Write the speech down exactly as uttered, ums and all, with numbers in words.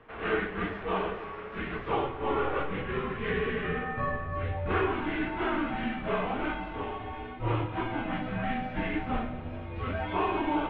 Merry Christmas, sing a song for a happy new year. Sing merrily, merrily, now let's go. Welcome the wintry season. Just follow on.